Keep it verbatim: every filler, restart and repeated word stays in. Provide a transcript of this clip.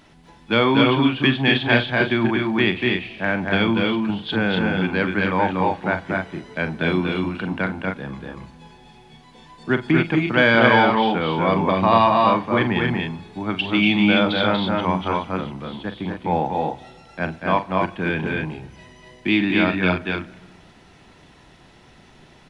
Those whose business has to do with fish, and those concerned with every lawful traffic, and those who conduct them. Repeat a prayer also on behalf of women who have seen their sons or husbands setting forth and not returning.